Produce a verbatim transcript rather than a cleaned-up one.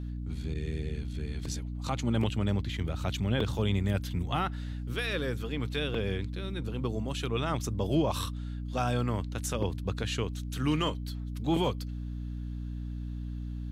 וזהו, אחת שמונה אפס אפס שמונה תשע אחת שמונה לכל ענייני התנועה, ולדברים יותר, דברים ברומו של עולם, קצת ברוח, רעיונות, הצעות, בקשות, תלונות, תגובות.